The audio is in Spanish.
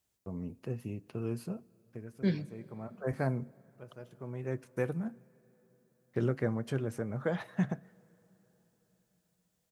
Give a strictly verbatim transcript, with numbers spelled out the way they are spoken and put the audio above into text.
Gomitas y todo eso, te gastas demasiado y como no te dejan pasar comida externa, que es lo que a muchos les enoja.